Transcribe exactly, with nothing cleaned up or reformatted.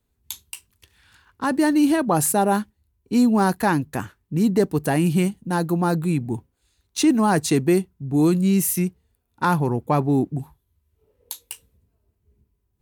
abịa n'ihe gbasara inwe aka nka na idepụta ihe n'agụmagụ Igbo, Chinua Achebe bụ onye isi ahụrụ kwaba okpu.